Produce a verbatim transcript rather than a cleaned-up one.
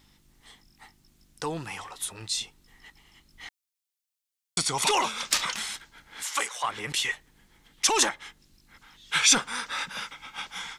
都没有了踪迹。责罚够了，废话连篇，出去。是。